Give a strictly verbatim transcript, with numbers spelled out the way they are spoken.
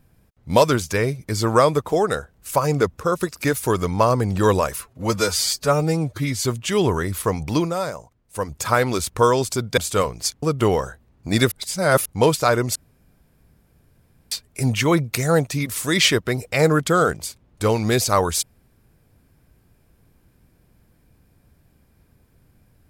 Mother's Day is around the corner. Find the perfect gift for the mom in your life with a stunning piece of jewelry from Blue Nile. From timeless pearls to gemstones, Adore. Need a staff? Most items. Enjoy guaranteed free shipping and returns. Don't miss our